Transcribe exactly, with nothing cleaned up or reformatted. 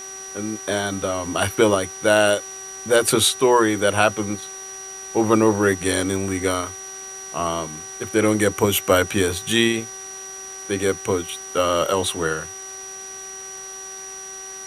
and and um, I feel like that that's a story that happens over and over again in Liga. Um, if they don't get pushed by P S G, they get pushed uh, elsewhere.